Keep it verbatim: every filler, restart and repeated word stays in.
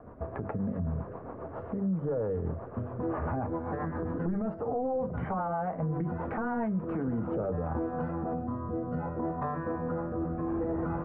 took him in. M J. We must all try and be kind to each other.